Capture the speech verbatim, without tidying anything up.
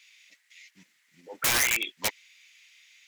Boca y